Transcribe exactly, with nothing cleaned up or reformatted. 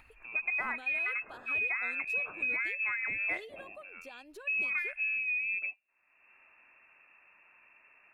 হিমালয়ের পাহাড়ি অঞ্চলগুলোতে এই রকম যানজট দেখে